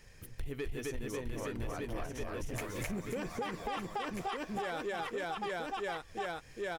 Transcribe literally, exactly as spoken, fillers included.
Pivot this into a podcast. Yeah, yeah, yeah, yeah, yeah, yeah, yeah.